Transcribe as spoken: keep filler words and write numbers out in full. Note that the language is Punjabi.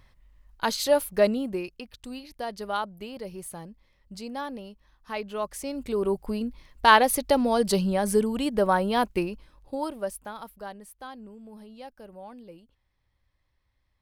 ਅਸ਼ਰਫ਼ ਗ਼ਨੀ ਦੇ ਇੱਕ ਟਵੀਟ ਦਾ ਜਵਾਬ ਦੇ ਰਹੇ ਸਨ, ਜਿਨ੍ਹਾਂ ਨੇ ਹਾਈਡ੍ਰੋਕਸੀਨ ਕਲੋਰੋਕੁਈਨ, ਪੈਰਾਸੀਟਾਮੋਲ ਜਿਹੀਆਂ ਜ਼ਰੂਰੀ ਦਵਾਈਆਂ ਤੇ ਹੋਰ ਵਸਤਾਂ ਅਫ਼ਗ਼ਾਨਿਸਤਾਨ ਨੂੰ ਮੁਹੱਈਆ ਕਰਵਾਉਣ ਲਈ